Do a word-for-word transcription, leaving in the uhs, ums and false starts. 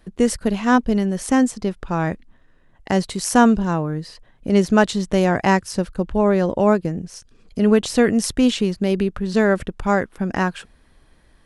that this could happen in the sensitive part as to some powers, inasmuch as they are acts of corporeal organs, in which certain species may be preserved apart from actual